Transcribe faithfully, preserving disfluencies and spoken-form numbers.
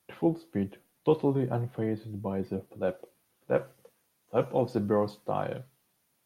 At full speed, totally unfazed by the flap, flap, flap of the burst tire.